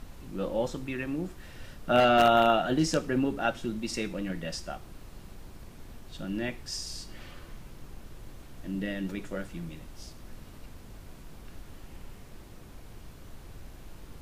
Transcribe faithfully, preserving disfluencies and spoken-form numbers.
will also be removed. Uh, a list of removed apps will be saved on your desktop. So next, and then wait for a few minutes.